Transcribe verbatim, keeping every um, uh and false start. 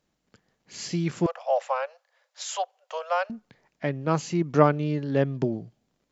seafood Hor Fun Soup Tulang and Nasi Briyani Lembu